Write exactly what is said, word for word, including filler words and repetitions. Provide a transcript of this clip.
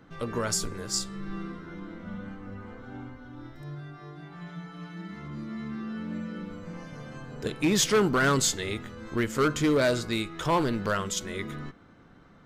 aggressiveness. The eastern brown snake, referred to as the common brown snake,